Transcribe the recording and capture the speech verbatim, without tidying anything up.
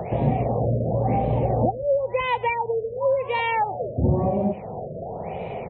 There you go, baby. There you go.